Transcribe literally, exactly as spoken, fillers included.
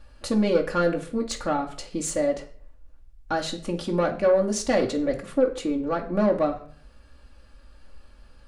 "To me a kind of witchcraft," he said. "I should think you might go on the stage and make a fortune, like Melba."